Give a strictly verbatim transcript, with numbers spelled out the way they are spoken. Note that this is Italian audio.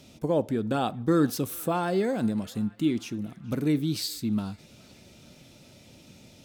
proprio da Birds of Fire. Andiamo a sentirci una brevissima